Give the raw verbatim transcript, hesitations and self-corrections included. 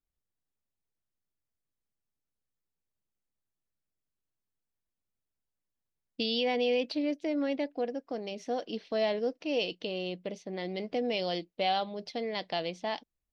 Sí, Dani, de hecho yo estoy muy de acuerdo con eso y fue algo que, que personalmente me golpeaba mucho en la cabeza